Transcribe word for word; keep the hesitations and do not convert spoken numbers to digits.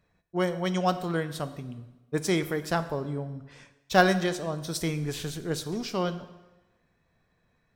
when, when you want to learn something new. Let's say, for example, yung challenges on sustaining this resolution,